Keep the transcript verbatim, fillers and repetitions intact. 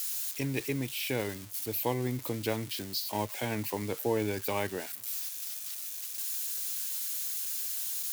In the image shown, the following conjunctions are apparent from the Euler diagram.